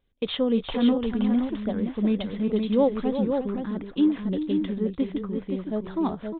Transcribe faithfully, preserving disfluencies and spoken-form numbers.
It surely cannot be necessary for me to say that your presence will add infinitely to the difficulty of her task.